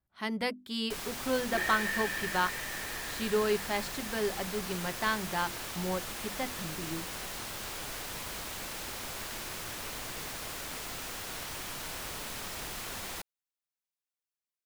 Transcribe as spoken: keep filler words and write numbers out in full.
ꯍꯟꯗꯛꯀꯤ ꯎꯈ꯭ꯔꯨꯜꯗ ꯄꯥꯡꯊꯣꯛꯈꯤꯕ ꯁꯤꯔꯣꯏ ꯐꯦꯁꯇꯤꯚꯦꯜ ꯑꯗꯨꯒꯤ ꯃꯇꯥꯡꯗ ꯃꯣꯠ ꯈꯤꯠꯇ ꯊꯝꯕꯤꯌꯨ꯫